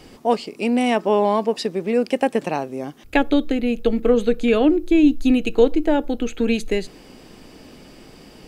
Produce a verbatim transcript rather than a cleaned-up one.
Όχι, είναι από άποψη βιβλίου και τα τετράδια. Κατώτερη των προσδοκιών και η κινητικότητα από τους τουρίστες.